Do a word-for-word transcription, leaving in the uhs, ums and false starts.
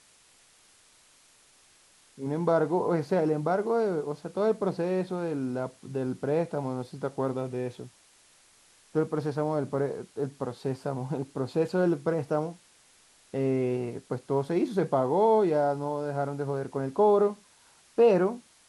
Un embargo, o sea, el embargo, de- o sea, todo el proceso de la- del préstamo, no sé si te acuerdas de eso. Todo el proceso del, pre- el procesamo- el proceso del préstamo, eh, pues todo se hizo, se pagó, ya no dejaron de joder con el cobro, pero